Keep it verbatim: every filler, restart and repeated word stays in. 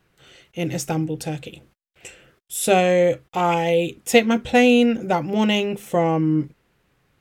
in Istanbul, Turkey. So I take my plane that morning from